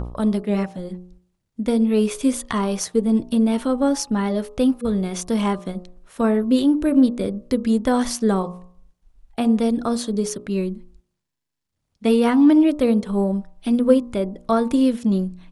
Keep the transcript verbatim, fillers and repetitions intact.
on the gravel, then raised his eyes with an ineffable smile of thankfulness to heaven for being permitted to be thus loved, and then also disappeared. The young man returned home and waited all the evening